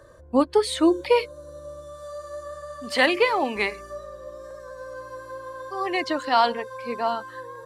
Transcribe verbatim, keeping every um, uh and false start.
वो तो सूख के जल गए होंगे। उन्हें जो ख्याल रखेगा